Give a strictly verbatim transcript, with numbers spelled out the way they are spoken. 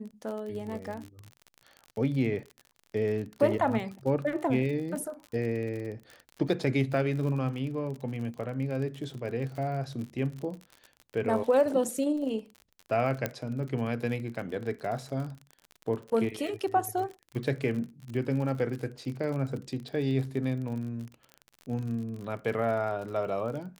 todo Qué bien acá. bueno. Oye, eh, te llamaba Cuéntame, cuéntame, ¿qué porque pasó? eh, tú cachai que yo estaba viendo con un amigo, con mi mejor amiga de hecho y su pareja hace un tiempo, Me pero acuerdo, sí. estaba cachando que me voy a tener que cambiar de casa ¿Por porque, qué? ¿Qué pasó? escucha, es que yo tengo una perrita chica, una salchicha, y ellos tienen un, una perra labradora